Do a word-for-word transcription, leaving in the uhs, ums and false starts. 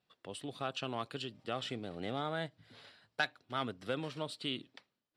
poslucháča. No a keďže ďalší mail nemáme, tak máme dve možnosti.